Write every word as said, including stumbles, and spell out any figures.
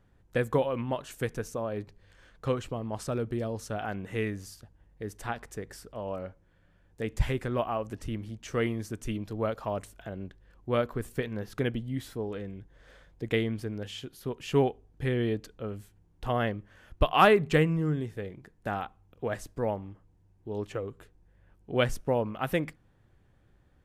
They've got a much fitter side, coached by Marcelo Bielsa, and his his tactics are, they take a lot out of the team. He trains the team to work hard and work with fitness. It's going to be useful in the games in the sh- short period of time. But I genuinely think that West Brom will choke. West Brom, I think